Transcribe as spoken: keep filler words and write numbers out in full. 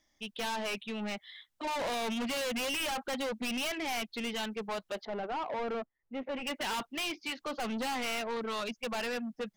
कि क्या है, क्यों है। तो आ, मुझे रियली आपका जो ओपिनियन है एक्चुअली जान के बहुत अच्छा लगा, और जिस तरीके से आपने इस चीज को समझा है और इसके बारे में मुझसे